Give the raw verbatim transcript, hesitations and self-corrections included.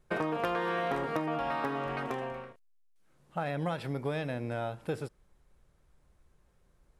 Hi, I'm Roger McGuinn, and uh, this is